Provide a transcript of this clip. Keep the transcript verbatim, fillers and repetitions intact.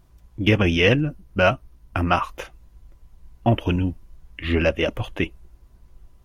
Gabrielle bas à Marthe. — Entre nous, je l'avais apporté.